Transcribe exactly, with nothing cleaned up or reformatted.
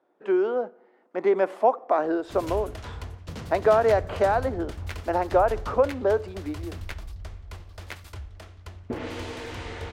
døde, men det er med frugtbarhed som mål. Han gør det af kærlighed, men han gør det kun med din vilje.